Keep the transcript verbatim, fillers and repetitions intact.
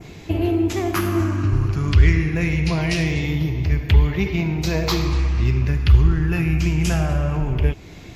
புது வெள்ளை மழை இங்கு பொழிகின்றது இந்த கொள்ளை நிலா உடல்